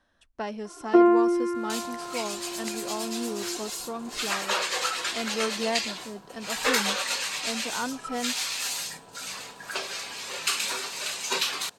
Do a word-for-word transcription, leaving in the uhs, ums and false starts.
By his side was his mighty sword, and we all knew it for strong Cloud, and were glad of it, and of him, and the unfenced